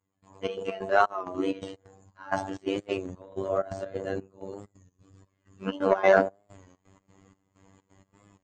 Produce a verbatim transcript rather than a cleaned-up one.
singing the wish a specific goal or a certain goal. Meanwhile,